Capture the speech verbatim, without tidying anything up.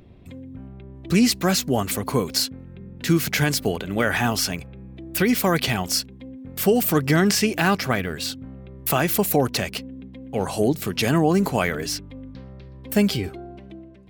Please press one for quotes, two for transport and warehousing, three for accounts, four for Guernsey Outriders, five for Fortech, or hold for general inquiries. Thank you.